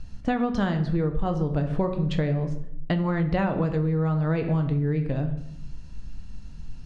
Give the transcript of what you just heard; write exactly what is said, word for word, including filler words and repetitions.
Several times we were puzzled by forking trails, and were in doubt whether we were on the right one to Eureka.